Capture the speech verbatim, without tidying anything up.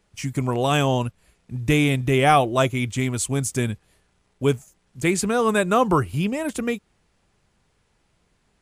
that you can rely on day in, day out, like a Jameis Winston. With Taysom Hill in that number, he managed to make